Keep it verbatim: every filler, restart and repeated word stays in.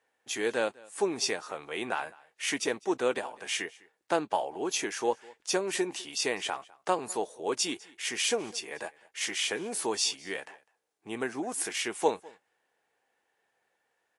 觉得奉献很为难，是件不得了的事，但保罗却说，将身体献上，当作活祭，是圣洁的，是神所喜悦的。你们如此侍奉，